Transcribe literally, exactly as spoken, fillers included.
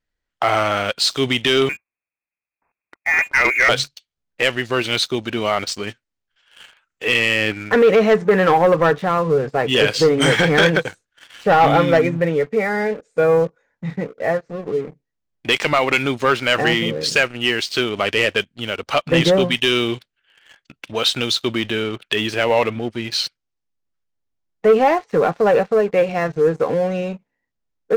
Uh, Scooby-Doo. Okay. Every version of Scooby-Doo, honestly. And I mean, it has been in all of our childhoods. Like, yes. It's been in your parents' child. I'm like, it's been in your parents. So, absolutely. They come out with a new version every absolutely. seven years too. Like they had the, you know, the Pup Named Scooby-Doo. What's New Scooby-Doo? They used to have all the movies. They have to. I feel like I feel like they have to. It's the only.